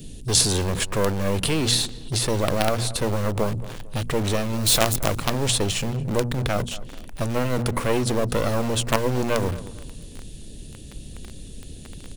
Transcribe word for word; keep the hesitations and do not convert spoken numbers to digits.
"This is an extraordinary case," he said at last to Winterbourne, after examining South by conversation, look, and touch, and learned that the craze about the elm was stronger than ever.